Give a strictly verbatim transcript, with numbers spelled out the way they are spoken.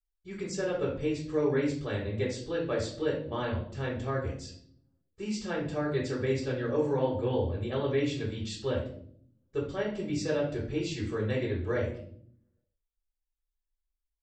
You can set up a Pace Pro race plan and get split by split, mile, time targets. These time targets are based on your overall goal and the elevation of each split. The plan can be set up to pace you for a negative break.